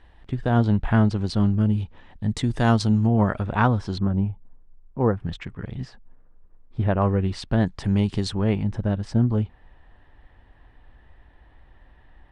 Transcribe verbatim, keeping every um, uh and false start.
two thousand pounds of his own money, and two thousand more of Alice's money, or of Mister Gray's, he had already spent to make his way into that assembly.